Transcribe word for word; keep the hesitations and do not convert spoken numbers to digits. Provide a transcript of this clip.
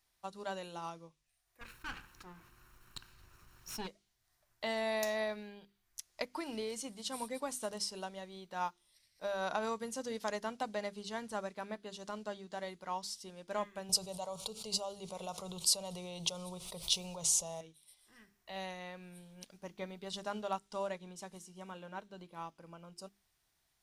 Patura del lago. Perfetto. Sì. Ehm, E, quindi sì, diciamo che questa adesso è la mia vita. Eh, avevo pensato di fare tanta beneficenza perché a me piace tanto aiutare i prossimi, però Mm, penso che darò tutti i soldi per la produzione di John Wick cinque e sei. mm. Ehm, perché mi piace tanto l'attore che mi sa che si chiama Leonardo DiCaprio, ma non so.